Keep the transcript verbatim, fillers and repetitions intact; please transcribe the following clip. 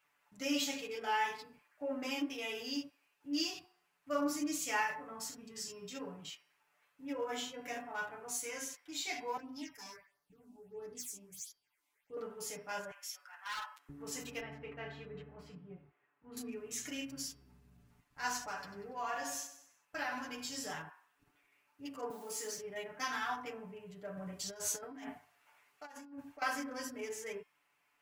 deixa aquele like, comentem aí e vamos iniciar o nosso videozinho de hoje. E hoje eu quero falar para vocês que chegou a minha carta do Google AdSense. Quando você faz aí o seu canal, você fica na expectativa de conseguir os mil inscritos, as quatro mil horas para monetizar. E como vocês viram aí no canal, tem um vídeo da monetização, né? Fazem quase dois meses aí